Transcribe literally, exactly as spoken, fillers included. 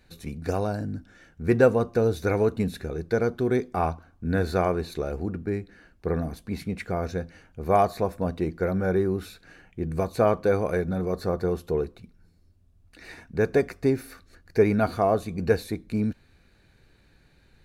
Galén, vydavatel zdravotnické literatury a nezávislé hudby, pro nás písničkáře Václav Matěj Kramerius, je dvacátého a dvacátého prvního století. Detektiv, který nachází kdesi kým